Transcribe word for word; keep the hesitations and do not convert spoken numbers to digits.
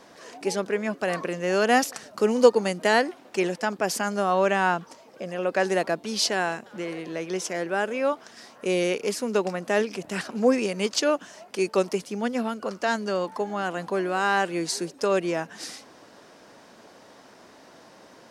que son premios para emprendedoras, con un documental que lo están pasando ahora en el local de la capilla de la iglesia del barrio. Eh, es un documental que está muy bien hecho, que con testimonios van contando cómo arrancó el barrio y su historia.